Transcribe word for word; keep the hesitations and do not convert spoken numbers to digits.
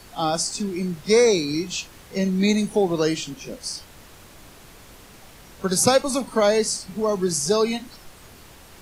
us to engage in meaningful relationships. For disciples of Christ who are resilient